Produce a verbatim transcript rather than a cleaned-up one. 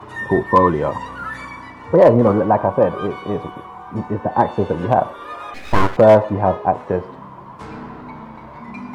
portfolio. But yeah, you know, like I said, it, it's, it's the access that you have. So first, you have access